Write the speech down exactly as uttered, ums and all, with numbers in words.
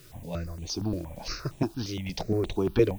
Ouais, non, mais c'est bon. Il est trop, trop épais, donc